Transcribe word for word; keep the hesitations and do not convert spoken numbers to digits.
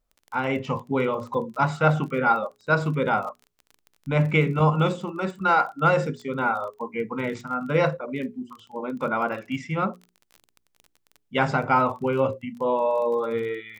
ha hecho juegos, con, ha, se ha superado, se ha superado. No es que, no, no es, no es una, no ha decepcionado, porque poner el San Andreas también puso en su momento la vara altísima y ha sacado juegos tipo eh,